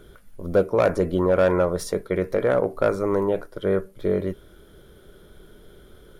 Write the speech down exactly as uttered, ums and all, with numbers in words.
В докладе Генерального секретаря указаны некоторые приоритеты.